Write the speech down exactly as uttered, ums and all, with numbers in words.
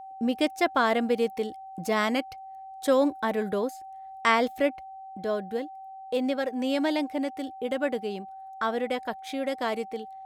മികച്ച പാരമ്പര്യത്തിൽ Janet, Chong Aruldoss, Alfred Dodwell എന്നിവർ നിയമലംഘനത്തിൽ ഇടപെടുകയും അവരുടെ കക്ഷിയുടെ കാര്യത്തിൽ